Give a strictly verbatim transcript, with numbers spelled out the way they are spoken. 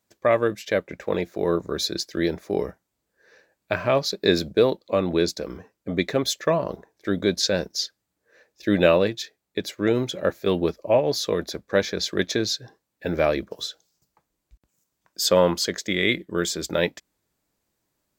Proverbs chapter twenty-four, verses three and four. A house is built on wisdom and becomes strong through good sense. Through knowledge, its rooms are filled with all sorts of precious riches and valuables. Psalm sixty-eight, verses nineteen.